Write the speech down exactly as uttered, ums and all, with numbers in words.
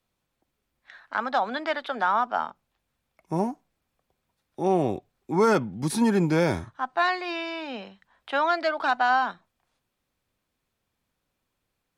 아무도 없는 데로 좀 나와봐. 어? 어, 왜? 무슨 일인데? 아, 빨리. 조용한 데로 가봐.